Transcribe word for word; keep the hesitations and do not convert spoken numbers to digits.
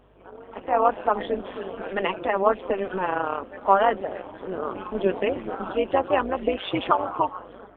একটা award function মানে একটা অ্যাওয়ার্ড করা যায় পুজোতে, যেটাকে আমরা বেশি সংখ্যক